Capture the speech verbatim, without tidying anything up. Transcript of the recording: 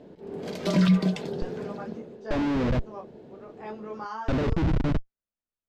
Cioè, è un romanzo